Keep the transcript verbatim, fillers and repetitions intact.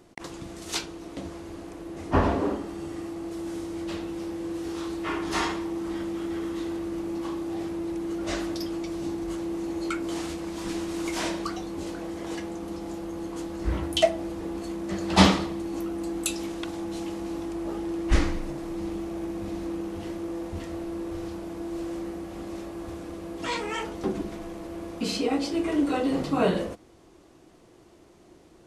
Is she actually going to go to the toilet?